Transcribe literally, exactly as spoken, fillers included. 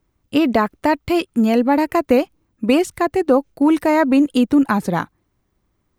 ᱮ doctor ᱴᱷᱮᱫ ᱧᱮᱞ ᱵᱟᱲᱟ ᱠᱟᱛᱮ ᱵᱮᱥ ᱠᱟᱛᱮᱫ ᱫᱚ ᱠᱩᱞ ᱠᱟᱭᱟᱵᱤᱱ ᱤᱛᱩᱱ ᱟᱥᱲᱟ ᱾